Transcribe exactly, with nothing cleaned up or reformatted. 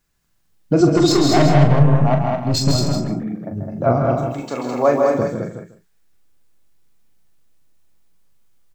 لازم تفصل عنها، مش تفصل يعني الكمبيوتر والموبايل.